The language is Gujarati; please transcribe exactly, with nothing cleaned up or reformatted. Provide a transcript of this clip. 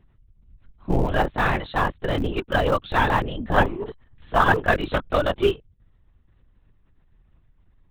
હું રસાયણશાસ્ત્રની પ્રયોગશાળાની ગંધ સહન કરી શકતો નથી.